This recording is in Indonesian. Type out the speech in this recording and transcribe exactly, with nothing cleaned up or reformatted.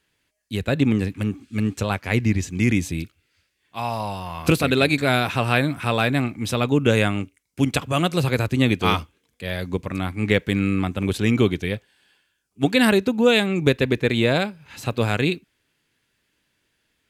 ya tadi men- men- mencelakai diri sendiri sih. Oh. Terus okay. ada lagi ke hal-hal hal lain yang misalnya gue udah yang puncak banget lah sakit hatinya gitu. Ah. Kayak gue pernah nge-gapin mantan gue selingkuh gitu ya. Mungkin hari itu gue yang bete-bete ria satu hari.